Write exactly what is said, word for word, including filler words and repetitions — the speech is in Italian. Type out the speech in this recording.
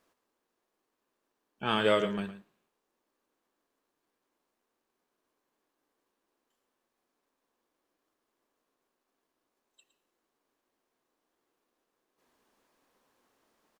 Ah, yavrum benim.